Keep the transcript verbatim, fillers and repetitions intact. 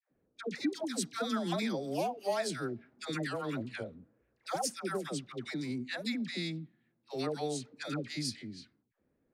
So people can spend their money a lot wiser than the government can. That's the difference between the N D P, the Liberals, and the P Cs.